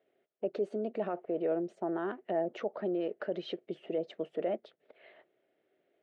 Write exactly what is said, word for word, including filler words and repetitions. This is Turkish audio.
Ya, kesinlikle hak veriyorum sana. Eee, çok, hani, karışık bir süreç bu süreç.